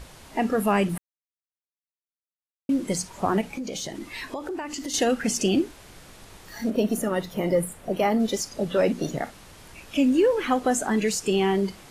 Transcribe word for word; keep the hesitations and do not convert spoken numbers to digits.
and provide this chronic condition. Welcome back to the show, Christine. Thank you so much, Candace. Again, just a joy to be here. Can you help us understand